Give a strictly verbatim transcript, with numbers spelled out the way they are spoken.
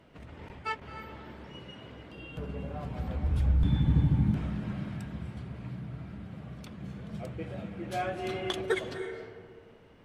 पिताजी